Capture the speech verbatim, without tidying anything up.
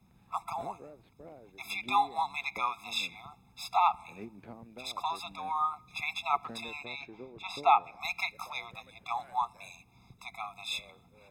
I'm going. If you don't want me to go this year, stop me. Just close the door, change an opportunity. Just stop me. Make it clear that you don't want me to go this year.